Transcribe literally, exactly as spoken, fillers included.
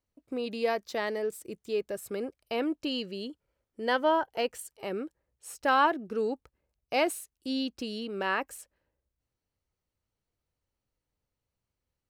media channels इत्येतस्मिन् एम्.टी.वी., नव X M, star group, एस्.ई.टी Max,